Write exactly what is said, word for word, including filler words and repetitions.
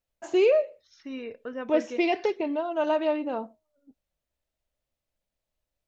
¿Sí? Sí, o sea, Pues porque fíjate que no, no la había oído.